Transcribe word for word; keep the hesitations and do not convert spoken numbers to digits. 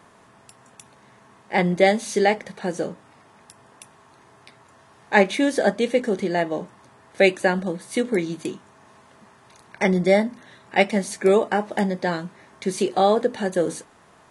and then select puzzle. I choose a difficulty level, for example, super easy. And then I can scroll up and down to see all the puzzles